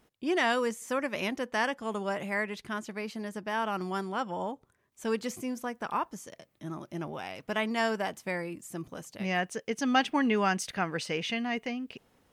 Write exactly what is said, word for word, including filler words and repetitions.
you know, is sort of antithetical to what heritage conservation is about on one level. So it just seems like the opposite in a, in a way. But I know that's very simplistic. Yeah, it's it's a much more nuanced conversation, I think.